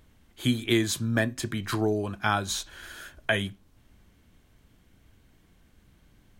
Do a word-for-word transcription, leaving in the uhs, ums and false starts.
he is meant to be drawn as a